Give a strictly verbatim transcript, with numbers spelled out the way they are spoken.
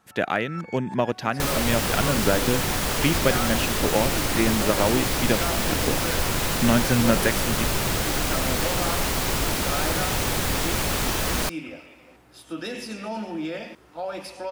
auf der einen und Mauretaniens Armee auf der anderen Seite rief bei den Menschen vor Ort den Sahrawis Widerstand hervor. neunzehnhundertsechsundsiebzig. Studenții non-U E au explodat